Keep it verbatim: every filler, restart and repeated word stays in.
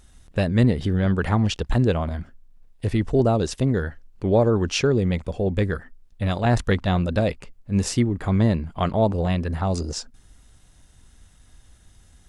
That minute he remembered how much depended on him. If he pulled out his finger, the water would surely make the hole bigger, and at last break down the dike, and the sea would come in on all the land and houses.